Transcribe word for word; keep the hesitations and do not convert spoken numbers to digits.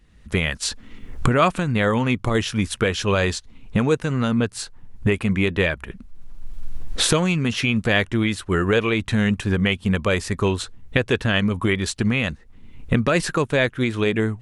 advance, but often they are only partially specialized, and within limits, they can be adapted. Sewing machine factories were readily turned to the making of bicycles at the time of greatest demand, and bicycle factories later